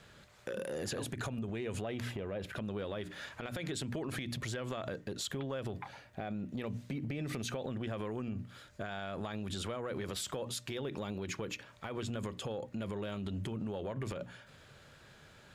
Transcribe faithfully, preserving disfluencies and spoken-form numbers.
It's, it's become the way of life here, right? It's become the way of life, and I think it's important for you to preserve that at, at school level. Um, you know, be, being from Scotland, we have our own uh, language as well, right? We have a Scots Gaelic language, which I was never taught, never learned, and don't know a word of it.